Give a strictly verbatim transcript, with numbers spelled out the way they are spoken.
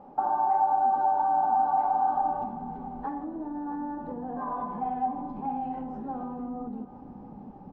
Another head hangs slowly.